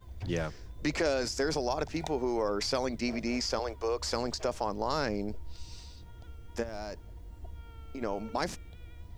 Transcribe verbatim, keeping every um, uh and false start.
Yeah. Because there's a lot of people who are selling D V Ds, selling books, selling stuff online that, you know, my